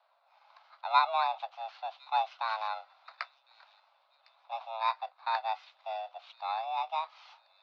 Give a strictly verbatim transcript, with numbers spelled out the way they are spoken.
A lot more emphasis was placed on um, making rapid progress through the story, I guess.